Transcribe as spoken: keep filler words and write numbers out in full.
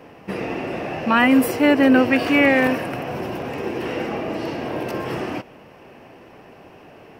Mine's hidden over here.